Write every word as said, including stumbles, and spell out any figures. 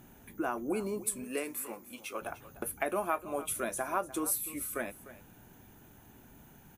People are willing to learn from each other. I don't have much friends. I have just few friends.